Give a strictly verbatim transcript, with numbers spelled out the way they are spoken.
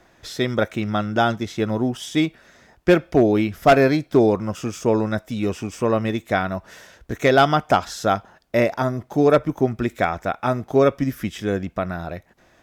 sembra che i mandanti siano russi, per poi fare ritorno sul suolo natio, sul suolo americano, perché la matassa è ancora più complicata, ancora più difficile da dipanare.